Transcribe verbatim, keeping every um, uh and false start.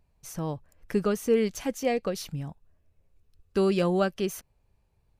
그것을 차지할 것이며 또 여호와께서